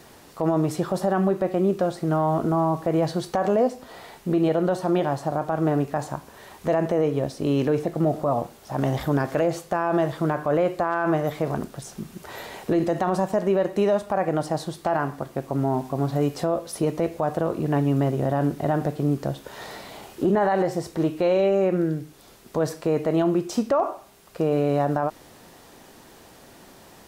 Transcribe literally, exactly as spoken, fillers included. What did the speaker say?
Como mis hijos eran muy pequeñitos y no, no quería asustarles, vinieron dos amigas a raparme a mi casa, delante de ellos, y lo hice como un juego. O sea, me dejé una cresta, me dejé una coleta, me dejé, bueno, pues lo intentamos hacer divertidos para que no se asustaran, porque como, como os he dicho, siete, cuatro y un año y medio, eran, eran pequeñitos. Y nada, les expliqué pues que tenía un bichito que andaba